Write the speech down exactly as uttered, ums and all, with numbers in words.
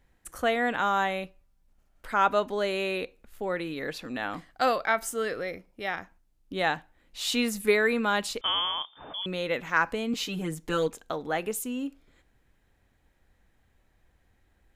Claire and I probably forty years from now. Oh, absolutely. Yeah. Yeah. She's very much made it happen. She has built a legacy.